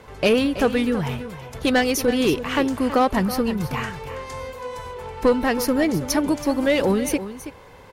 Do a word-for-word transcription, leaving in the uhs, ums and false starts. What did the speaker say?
에이더블유알 희망의 소리 한국어 방송입니다. 본 방송은 천국복음을 온 세...